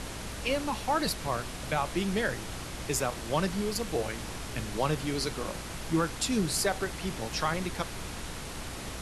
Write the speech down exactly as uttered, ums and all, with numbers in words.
And the hardest part about being married is that one of you is a boy and one of you is a girl. You are two separate people trying to come